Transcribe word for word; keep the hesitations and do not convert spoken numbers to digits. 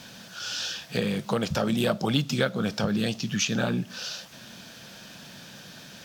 eh, con estabilidad política, con estabilidad institucional.